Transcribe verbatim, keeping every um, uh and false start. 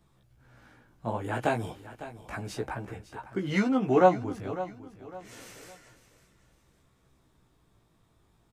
어, 야당이 당시에 반대했다. 그 이유는 뭐라고 보세요?